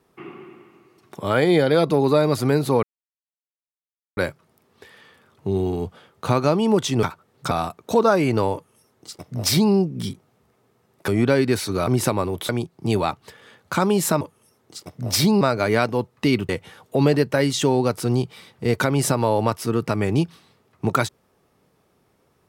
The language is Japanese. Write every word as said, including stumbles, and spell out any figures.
はい、ありがとうございます。メンソーレ。お鏡餅のか古代の神器の由来ですが、神様のつみには神様神魔が宿っているで、おめでたい正月に神様を祀るために昔